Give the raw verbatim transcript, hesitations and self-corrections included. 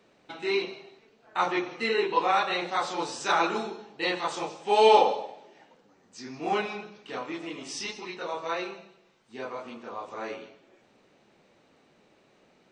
avec tes bras d'une façon jaloux, d'une façon forte. Du monde qui a vécu ici pour le travail, il va venir travailler.